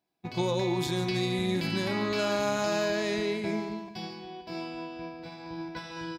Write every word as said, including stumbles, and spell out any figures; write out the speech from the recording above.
Close in the evening light.